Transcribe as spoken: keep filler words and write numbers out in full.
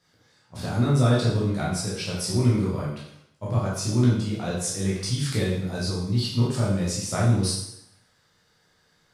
Auf der anderen Seite wurden ganze Stationen geräumt. Operationen, die als elektiv gelten, also nicht notfallmäßig sein mussten.